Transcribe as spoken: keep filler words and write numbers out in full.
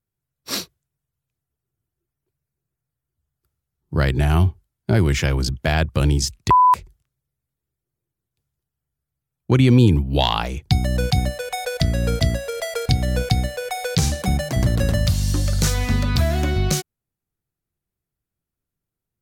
Right now, I wish I was Bad Bunny's dick. What do you mean, why?